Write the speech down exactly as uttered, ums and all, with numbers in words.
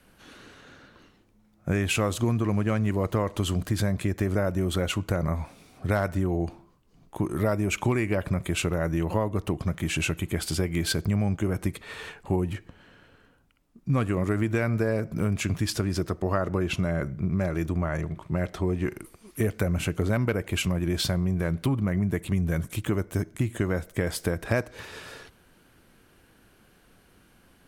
És azt gondolom, hogy annyival tartozunk tizenkét év rádiózás után a rádió, rádiós kollégáknak és a rádió hallgatóknak is, és akik ezt az egészet nyomon követik, hogy nagyon röviden, de öntsünk tiszta vizet a pohárba, és ne mellé dumáljunk, mert hogy értelmesek az emberek, és a nagy részen mindent tud, meg mindenki mindent kikövet, kikövetkeztethet.